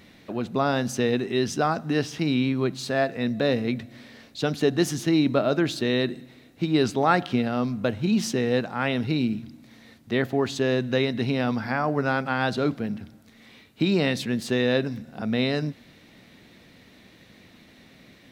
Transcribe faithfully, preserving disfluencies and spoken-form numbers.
that was blind said, "Is not this he which sat and begged?" Some said, "This is he," but others said, "He is like him." But he said, "I am he." Therefore said they unto him, "How were thine eyes opened?" He answered and said, "A man